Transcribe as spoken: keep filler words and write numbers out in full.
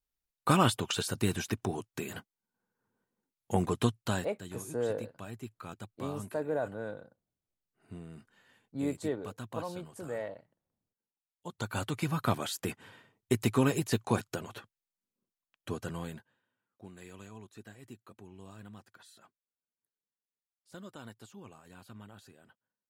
Kalastuksesta tietysti puhuttiin. Onko totta, että jo yksi tippa etikkaa tappaa ankeriaan? Hmm, ei tippa tapa sanotaan. Ottakaa toki vakavasti, ettekö ole itse koettanut. Tuota noin, kun ei ole ollut sitä etikkapulloa aina matkassa. Sanotaan, että suola ajaa saman asian.